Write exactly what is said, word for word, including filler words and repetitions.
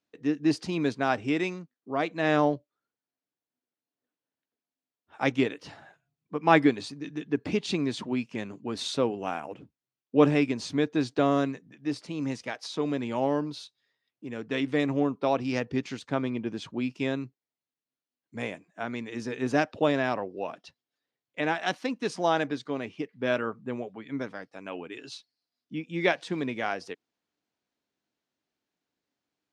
th- this team is not hitting right now. I get it. But my goodness, the, the, the pitching this weekend was so loud. What Hagen Smith has done, this team has got so many arms. You know, Dave Van Horn thought he had pitchers coming into this weekend. Man, I mean, is it, is that playing out or what? And I, I think this lineup is going to hit better than what we – in fact, I know it is. You, you got too many guys there.